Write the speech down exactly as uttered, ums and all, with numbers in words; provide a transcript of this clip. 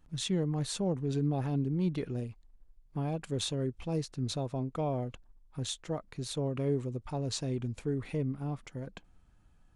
Monsieur, my sword was in my hand immediately. My adversary placed himself on guard. I struck his sword over the palisade and threw him after it.